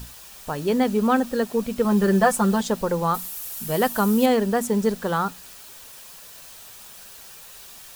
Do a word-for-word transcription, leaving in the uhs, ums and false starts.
பையனை விமானத்துல கூட்டிட்டு வந்திருந்தா சந்தோஷப்படுவான். விலை கம்மியா இருந்தா செஞ்சிருக்கலாம்.